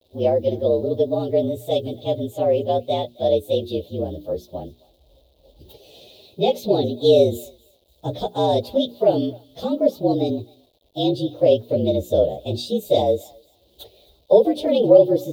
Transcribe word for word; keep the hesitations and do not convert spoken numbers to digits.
We are going to go a little bit longer in this segment, Kevin. Sorry about that, but I saved you a few on the first one. Next one is a, a tweet from Congresswoman Angie Craig from Minnesota, and she says, overturning Roe versus